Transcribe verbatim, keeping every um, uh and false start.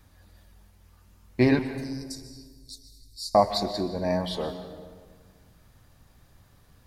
Bill stops it to the announcer.